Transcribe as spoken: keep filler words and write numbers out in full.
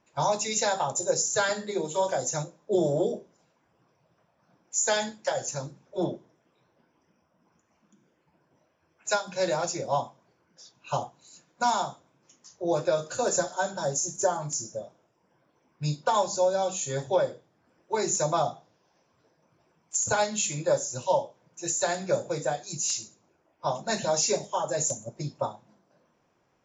然后接下来把这个三，例如说改成五，三改成五，这样可以了解哦。好，那我的课程安排是这样子的，你到时候要学会为什么三旬的时候这三个会在一起。好，那条线画在什么地方？